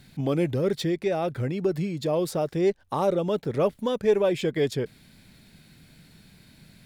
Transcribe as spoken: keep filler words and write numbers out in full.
મને ડર છે કે આ ઘણી બધી ઈજાઓ સાથે આ રમત રફમાં ફેરવાઈ શકે છે.